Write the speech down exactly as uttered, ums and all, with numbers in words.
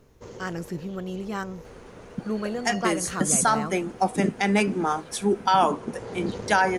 อ่านหนังสือพิมพ์วันนี้หรือยังรู้ไหมเรื่องนั้นกลายเป็นข่าวใหญ่แล้ว something of an enigma throughout the entire